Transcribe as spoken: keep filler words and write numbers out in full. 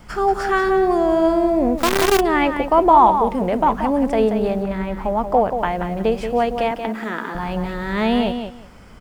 เข้าข้างมึงก็ไม่ไงกูก็บอกกูถึงได้บอกให้มึงใจเย็นๆไงเพราะว่าโกรธไปมันไม่ได้ช่วยแก้ปัญหาอะไรไง